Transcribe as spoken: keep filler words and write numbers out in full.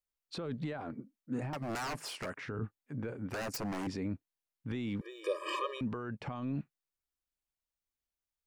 So, yeah, they have mouth structure. Th- that's amazing. The, the hummingbird tongue,